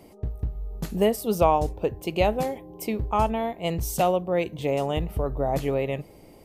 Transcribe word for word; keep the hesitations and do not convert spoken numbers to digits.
This was all put together to honor and celebrate Jalen for graduating